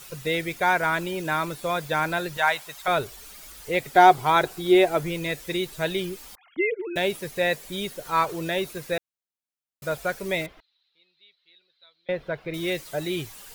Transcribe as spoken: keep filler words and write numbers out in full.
देविका रानी नामसँ जानल जाइत छल, एकटा भारतीय अभिनेत्री छलीह। उन्नैस सए तीस आ उन्नैस सए दशकमे हिन्दी फिल्मसभमे सक्रिय छलीह।